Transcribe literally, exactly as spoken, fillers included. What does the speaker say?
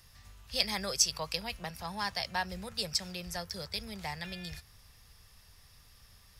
Hiện Hà Nội chỉ có kế hoạch bắn pháo hoa tại ba mươi mốt điểm trong đêm giao thừa Tết Nguyên đán năm hai nghìn không trăm hai mươi